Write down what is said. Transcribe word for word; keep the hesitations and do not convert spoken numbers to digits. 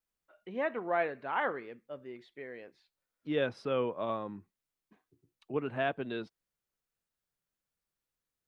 he had to write a diary of, of the experience. Yeah. So um, what had happened is